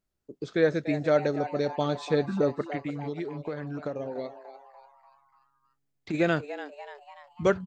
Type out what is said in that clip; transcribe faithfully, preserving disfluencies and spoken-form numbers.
उसके जैसे तीन चार डेवलपर या पांच छह डेवलपर की टीम होगी, उनको हैंडल कर रहा होगा, ठीक है ना। बट